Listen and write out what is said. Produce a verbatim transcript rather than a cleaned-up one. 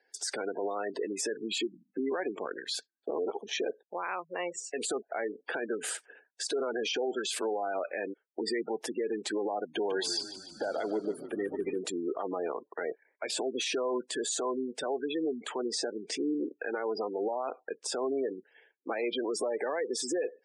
It's kind of aligned, and he said we should be writing partners. So, oh, shit. Wow, nice. And so I kind of stood on his shoulders for a while and was able to get into a lot of doors that I wouldn't have been able to get into on my own, right? I sold the show to Sony Television in twenty seventeen, and I was on the lot at Sony, and my agent was like, all right, this is it.